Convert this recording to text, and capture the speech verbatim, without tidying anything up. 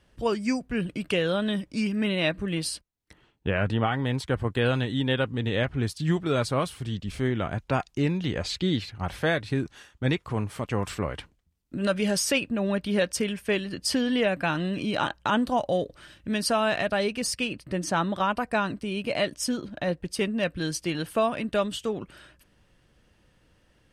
brød jubel i gaderne i Minneapolis. Ja, og de mange mennesker på gaderne i netop Minneapolis, de jublede altså også, fordi de føler, at der endelig er sket retfærdighed, men ikke kun for George Floyd. Når vi har set nogle af de her tilfælde tidligere gange i andre år, men så er der ikke sket den samme rettergang. Det er ikke altid, at betjentene er blevet stillet for en domstol.